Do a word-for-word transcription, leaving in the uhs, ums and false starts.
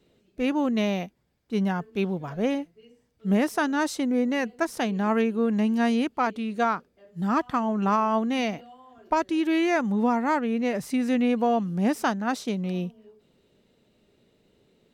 ပေးဖို့နဲ့ပညာပေးဖို့ပါပဲမဲဆန္ဒရှင်တွေနဲ့သက်ဆိုင်တာတွေကိုနိုင်ငံရေးပါတီကနားထောင်လာအောင်နဲ့ပါတီတွေရဲ့မူဝါဒတွေနဲ့အစည်းအဝေးတွေပေါ်မဲဆန္ဒရှင်တွေ